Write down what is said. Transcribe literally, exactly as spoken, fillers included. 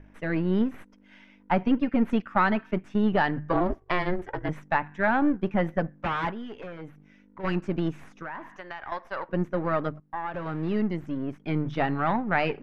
or yeast. I think you can see chronic fatigue on both ends of the spectrum because the body is going to be stressed, and that also opens the world of autoimmune disease in general, right?